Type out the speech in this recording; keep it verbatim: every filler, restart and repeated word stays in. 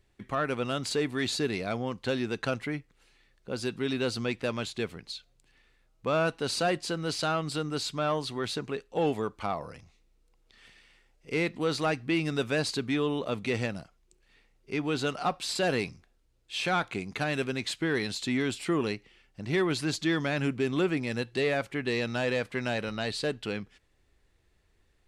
part of an unsavory city. I won't tell you the country because it really doesn't make that much difference. But the sights and the sounds and the smells were simply overpowering. It was like being in the vestibule of Gehenna. It was an upsetting, shocking kind of an experience to yours truly. And here was this dear man who'd been living in it day after day and night after night. And I said to him,